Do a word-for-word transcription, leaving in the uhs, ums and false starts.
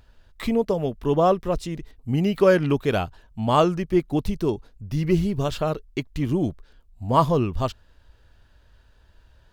ক্ষীণতম প্রবালপ্রাচীর মিনিকয়ের লোকেরা মালদ্বীপে কথিত দিবেহি ভাষার একটি রূপ, মাহ্‌ল ভাষা।